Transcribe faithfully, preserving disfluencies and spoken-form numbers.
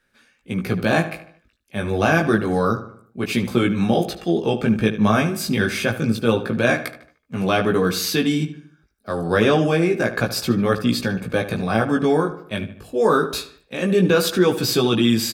In Quebec and Labrador, which include multiple open-pit mines near Sheffensville, Quebec, and Labrador City, a railway that cuts through northeastern Quebec and Labrador, and port and industrial facilities